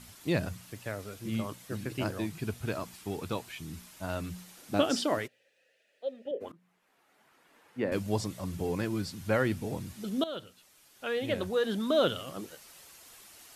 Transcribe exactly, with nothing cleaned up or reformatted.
Yeah. For carers, you, you can't. You're a fifteen year old. You could have put it up for adoption. Um, but I'm sorry. Unborn? Yeah, it wasn't unborn. It was very born. It was murdered. I mean, again, yeah. the word is murder. I'm,